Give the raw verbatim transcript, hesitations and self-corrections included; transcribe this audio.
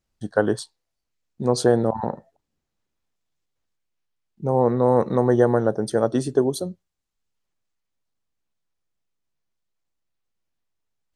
musicales. No sé, no, no, no, no me llaman la atención. ¿A ti sí te gustan?